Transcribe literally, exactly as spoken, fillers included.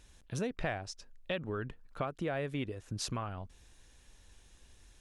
As they passed, Edward caught the eye of Edith and smiled.